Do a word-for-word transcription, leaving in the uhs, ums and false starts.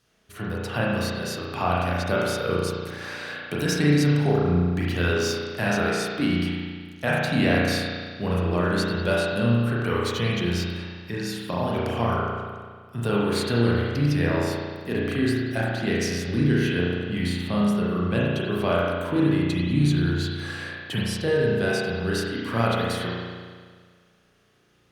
from the timelessness of podcast episodes. But this date is important because, as I speak, F T X, one of the largest and best-known crypto exchanges, is falling apart. Though we're still learning details, it appears that F T X's leadership used funds that were meant to provide liquidity to users to instead invest in risky projects from